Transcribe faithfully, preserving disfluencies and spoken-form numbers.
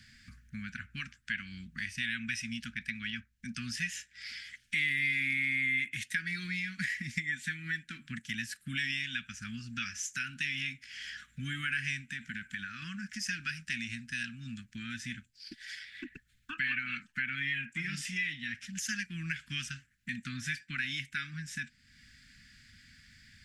como de transporte, pero ese era un vecinito que tengo yo. Entonces, eh, este amigo mío, en ese momento, porque él es cule bien, la pasamos bastante bien, muy buena gente, pero el pelado no es que sea el más inteligente del mundo, puedo decir. Pero, pero divertido sí ella, es que él sale con unas cosas. Entonces, por ahí estábamos en set